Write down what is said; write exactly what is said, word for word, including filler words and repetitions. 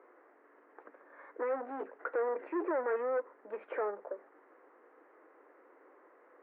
Найди, кто-нибудь видел мою девчонку?